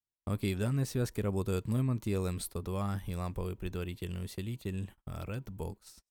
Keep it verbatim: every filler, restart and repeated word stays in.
Окей, в данной связке работают Neumann T L M сто два и ламповый предварительный усилитель Redbox